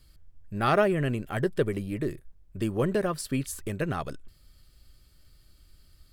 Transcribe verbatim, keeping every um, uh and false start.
நாராயணனின் அடுத்த வெளியீடு தி wonder of sweets என்ற நாவல்.